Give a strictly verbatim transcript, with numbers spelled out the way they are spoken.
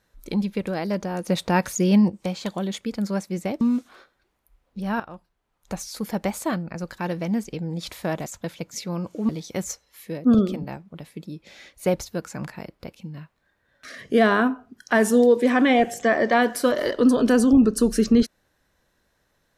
Individuelle da sehr stark sehen, welche Rolle spielt dann sowas wie selbst, ja, auch das zu verbessern. Also gerade wenn es eben nicht fördert, Reflexion umlich ist für hm. die Kinder oder für die Selbstwirksamkeit der Kinder. Ja, also wir haben ja jetzt, da, dazu, unsere Untersuchung bezog sich nicht